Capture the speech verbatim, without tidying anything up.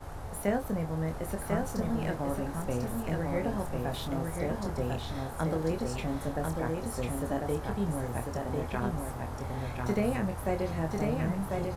Sales enablement is a constantly evolving space, and we're here to help professionals stay up to date on the latest trends and best practices so that they can be more effective in their jobs. Today, I'm excited to have Today, I'm excited.